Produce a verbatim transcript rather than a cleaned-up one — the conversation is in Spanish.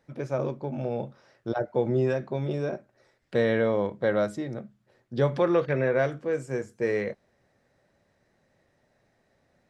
empezado como la comida, comida, pero, pero así, ¿no? Yo por lo general, pues, este,